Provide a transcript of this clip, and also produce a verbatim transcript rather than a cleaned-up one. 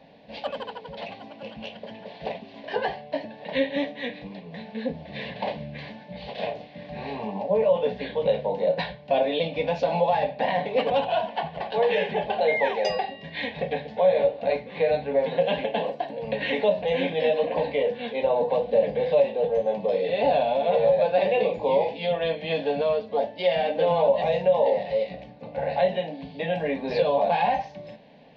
Hmm, why all the seafood I forget? Pariling kita sa mukha eh. Why the seafood I forget? Why I cannot remember the seafood? Mm, because maybe we never cook it in our content. That's why I don't remember it. Yeah, yeah. But I, I never cook. You, you reviewed the nose, but yeah, the no, I know. Yeah, yeah. Right. I didn't didn't review it. So fast.